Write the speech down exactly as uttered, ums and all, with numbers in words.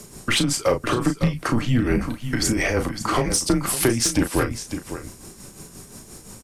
Proportions are perfectly coherent if they have a constant phase difference.